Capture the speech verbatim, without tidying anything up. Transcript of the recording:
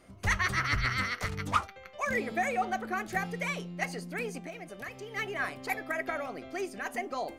Order your very own Leprechaun trap today. That's just three easy payments of nineteen ninety-nine. Check or credit card only. Please do not send gold.